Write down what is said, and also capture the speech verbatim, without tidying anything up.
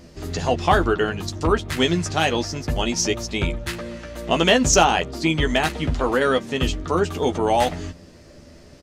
to help Harvard earn its first women's title since twenty sixteen. On the men's side, senior Matthew Pereira finished first overall